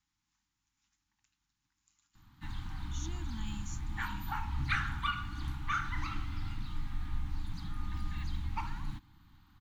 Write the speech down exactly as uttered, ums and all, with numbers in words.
Жирная история.